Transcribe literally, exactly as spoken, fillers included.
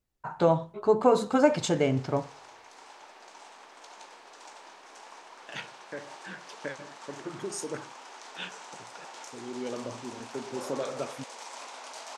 Esatto. Co- cos- cos'è che c'è dentro? Cioè, proprio il gusto da... Non mi viene la battuta, il gusto da, da